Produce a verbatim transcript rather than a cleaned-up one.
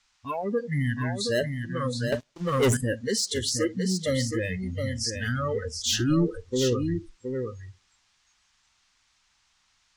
All that matters at the moment is that Mister Sidney Van Dragon is now achieved glory.